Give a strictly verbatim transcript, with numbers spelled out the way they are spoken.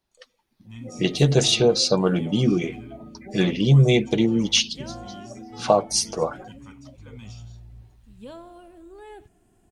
Ведь это все самолюбивые, львиные привычки, фатство.